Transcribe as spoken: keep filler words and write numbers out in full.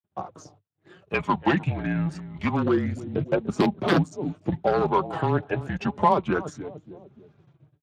box. And for breaking news, giveaways, and episode posts from all of our current and future projects,